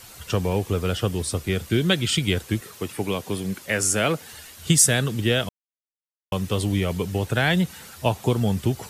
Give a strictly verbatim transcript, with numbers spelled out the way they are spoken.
Csaba, okleveles adószakértő. Meg is ígértük, hogy foglalkozunk ezzel, hiszen ugye az újabb botrány, akkor mondtuk,